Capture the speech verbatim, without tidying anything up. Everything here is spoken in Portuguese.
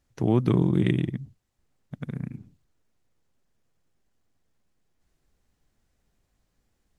tudo e